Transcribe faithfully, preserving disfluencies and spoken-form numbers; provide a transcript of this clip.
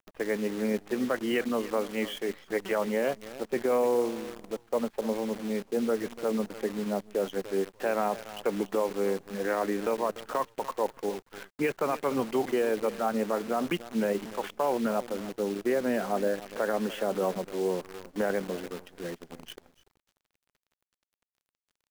terenie Tymbark, jedno z ważniejszych w regionie. Dlatego ze strony samorządu gminy Tymbark jest pełna determinacja, żeby temat przebudowy realizować krok po kroku. Jest to na pewno długie zadanie, bardzo ambitne i kosztowne, na pewno to już wiemy, ale staramy się, aby ono było w miarę możliwości zrealizowane.